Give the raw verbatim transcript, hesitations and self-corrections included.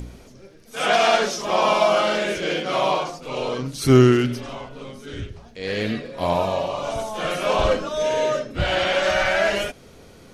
Zerstreut in Nord und Süd, im Osten und im Westen.